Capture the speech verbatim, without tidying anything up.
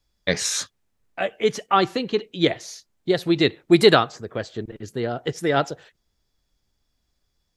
Yes. Uh, it's. I think it. Yes. Yes, we did. We did answer the question. Is the uh, it's the answer.